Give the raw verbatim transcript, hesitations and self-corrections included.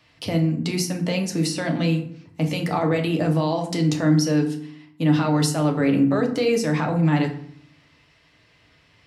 can do some things. We've certainly, I think, already evolved in terms of, you know, how we're celebrating birthdays or how we might have